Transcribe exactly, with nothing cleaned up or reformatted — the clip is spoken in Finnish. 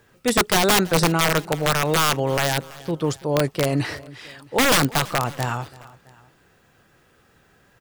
Pysykää lämpöisen aurinkovuoron laavulla ja tutustu oikein olan takaa tähän